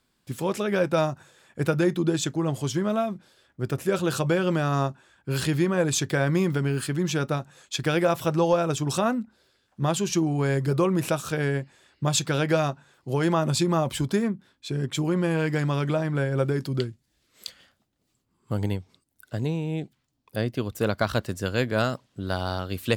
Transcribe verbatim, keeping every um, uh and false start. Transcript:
תפרוץ רגע את ה, את ה-day to day שכולם חושבים עליו, ותצליח לחבר מהרכיבים האלה שקיימים, ומרכיבים שאתה, שכרגע אף אחד לא רואה על השולחן, משהו שהוא גדול מסך מה שכרגע רואים האנשים הפשוטים, שקשורים רגע עם הרגליים ל-day to day. מגניב. אני הייתי רוצה לקחת את זה רגע לרפלקציה